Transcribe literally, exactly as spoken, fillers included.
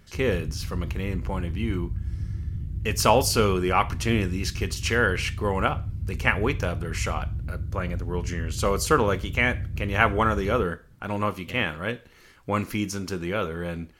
kids from a Canadian point of view, it's also the opportunity these kids cherish growing up. They can't wait to have their shot at playing at the World Juniors. So it's sort of like you can't, can you have one or the other? I don't know if you can, right? One feeds into the other. And